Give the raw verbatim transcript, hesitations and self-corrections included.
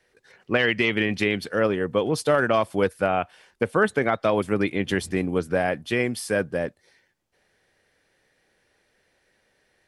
Larry, David, and James earlier, but we'll start it off with uh, the first thing I thought was really interesting was that James said that